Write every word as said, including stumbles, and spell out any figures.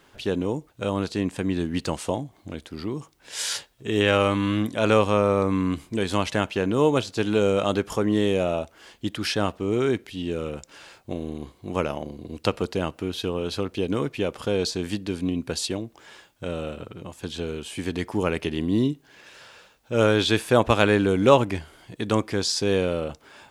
piano. Euh, on était une famille de huit enfants, on est toujours. Et euh, alors, euh, ils ont acheté un piano. Moi, j'étais le, un des premiers à y toucher un peu. Et puis, euh, on, voilà, on, on tapotait un peu sur, sur le piano. Et puis après, c'est vite devenu une passion. Euh, en fait, je suivais des cours à l'académie. Euh, j'ai fait en parallèle l'orgue. Et donc, c'est... Euh,